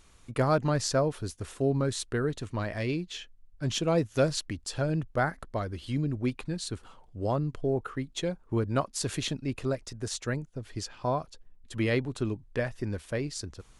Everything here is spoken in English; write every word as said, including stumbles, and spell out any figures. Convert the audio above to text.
regard myself as the foremost spirit of my age, and should I thus be turned back by the human weakness of one poor creature who had not sufficiently collected the strength of his heart to be able to look death in the face and to